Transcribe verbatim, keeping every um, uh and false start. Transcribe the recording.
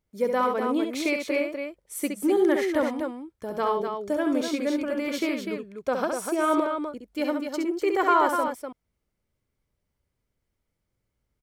यदा वन्यक्षेत्रे सिग्नल् नष्टं तदा उत्तर-मिशिगन्-प्रदेशे लुप्तः स्याम इत्यहं चिन्तितः आसम्।